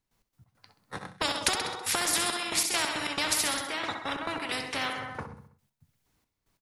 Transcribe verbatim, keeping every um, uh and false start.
Pourtant, Faso réussit à revenir sur Terre en Angleterre.